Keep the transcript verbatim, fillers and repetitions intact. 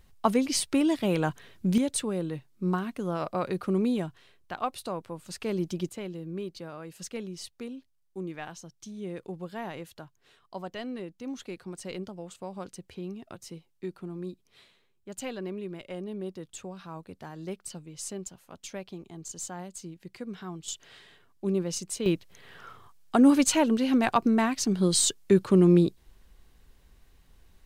Og hvilke spilleregler, virtuelle markeder og økonomier, der opstår på forskellige digitale medier og i forskellige spiluniverser, de øh, opererer efter. Og hvordan øh, det måske kommer til at ændre vores forhold til penge og til økonomi. Jeg taler nemlig med Anne Mette Thorhauge, der er lektor ved Center for Tracking and Society ved Københavns Universitet. Og nu har vi talt om det her med opmærksomhedsøkonomi.